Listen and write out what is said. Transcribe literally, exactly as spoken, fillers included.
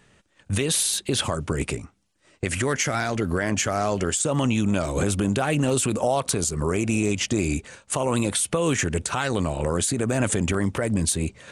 This is heartbreaking. If your child or grandchild or someone you know has been diagnosed with autism or A D H D following exposure to Tylenol or acetaminophen during pregnancy,